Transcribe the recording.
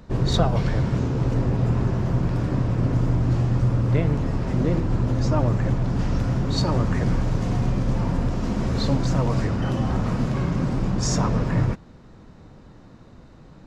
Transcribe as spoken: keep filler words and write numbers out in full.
sour pepper. Then, and then sour pepper. Sour pepper. Some sour pepper. Sour pepper.